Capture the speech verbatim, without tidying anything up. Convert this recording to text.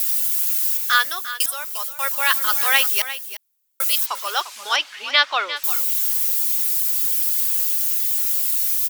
আনক নিজৰ পথৰ পৰা আঁতৰাই দিয়া সকলক মই ঘৃণা কৰোঁ।